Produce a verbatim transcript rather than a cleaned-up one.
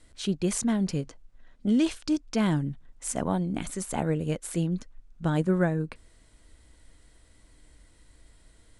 She dismounted, lifted down, so unnecessarily it seemed, by the rogue.